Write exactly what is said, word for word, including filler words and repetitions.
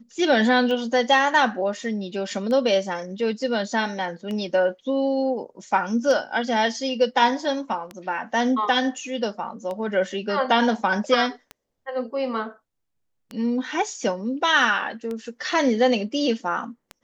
基本上就是在加拿大博士，你就什么都别想，你就基本上满足你的租房子，而且还是一个单身房子吧，单啊，单居的房子，或者是一个那单的房间。那个贵吗？嗯，还行吧，就是看你在哪个地方。